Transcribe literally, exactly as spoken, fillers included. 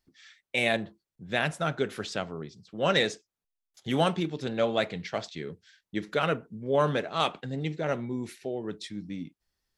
And that's not good for several reasons. One is you want people to know, like, and trust you. You've got to warm it up, and then you've got to move forward to the